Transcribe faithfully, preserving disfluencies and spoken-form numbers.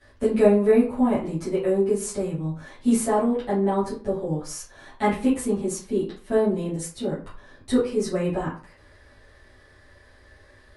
Then going very quietly to the ogre's stable, he saddled and mounted the horse, and fixing his feet firmly in the stirrup, took his way back.